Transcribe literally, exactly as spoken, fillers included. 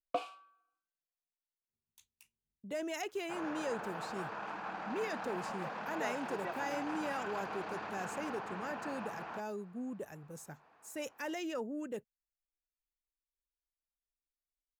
Da me ake yin miyar taushe? Miyar taushe ana yin ta da kayan miya wato tattasai da tumatur da attarugu da albasa, sai alayyahu da